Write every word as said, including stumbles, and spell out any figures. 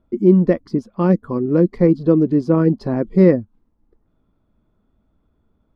the indexes icon located on the Design tab here.